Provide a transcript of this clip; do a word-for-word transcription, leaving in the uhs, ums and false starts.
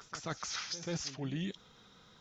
successfully